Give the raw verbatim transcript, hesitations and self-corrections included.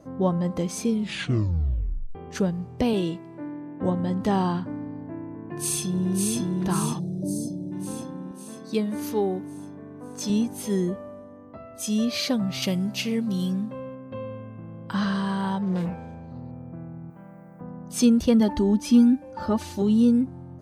我们的心，准备我们的祈祷。因父及子及圣神之名，阿们。今天的读经和福音